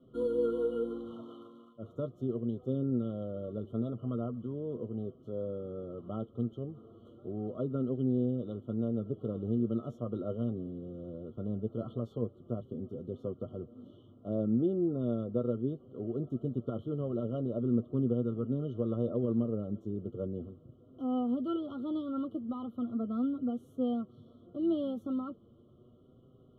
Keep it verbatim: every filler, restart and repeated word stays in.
اخترتي اغنيتين للفنان محمد عبده، اغنيه بعد كنتم، وايضا اغنيه للفنانه ذكرى اللي هي من اصعب الاغاني. الفنانه ذكرى احلى صوت، بتعرفي انت قديش صوتها حلو. مين دربك وانت كنت بتعرفيهم هو الاغاني قبل ما تكوني بهذا البرنامج، ولا هي اول مره انت بتغنيهم؟ آه هدول الاغاني انا ما كنت بعرفهم ابدا، بس امي سمعت